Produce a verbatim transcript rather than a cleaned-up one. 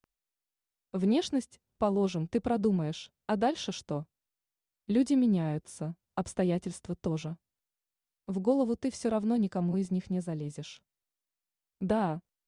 Внешность, положим, ты продумаешь, а дальше что? Люди меняются, обстоятельства тоже. В голову ты все равно никому из них не залезешь. Да,